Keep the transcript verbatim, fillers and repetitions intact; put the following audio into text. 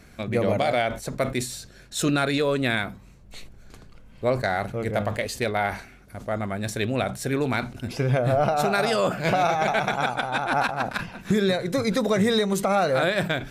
di Jawa, Jawa Barat. Barat seperti sunarionya Golkar, Golkar. Kita pakai istilah apa namanya Sri Mulat, Sri Lumat. Sunario. Hil yang itu itu bukan hil yang mustahil ya.